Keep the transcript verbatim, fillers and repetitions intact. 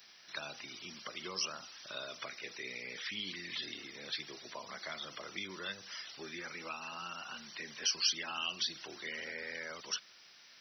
imperiosa eh, perquè té fills i necessita ocupar una casa per viure, podria arribar a ententes socials i poder pues,